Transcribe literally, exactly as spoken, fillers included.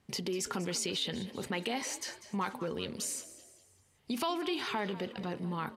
today's conversation with my guest, Mark Williams. You've already heard a bit about Mark